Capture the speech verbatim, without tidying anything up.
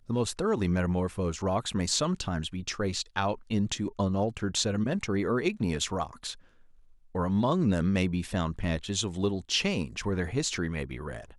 The most thoroughly metamorphosed rocks may sometimes be traced out into unaltered sedimentary or igneous rocks, or among them may be found patches of little change where their history may be read.